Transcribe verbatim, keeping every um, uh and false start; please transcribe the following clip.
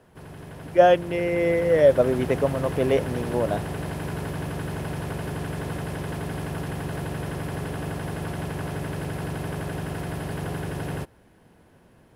Gané. Papi, viste cómo no peleé ninguna.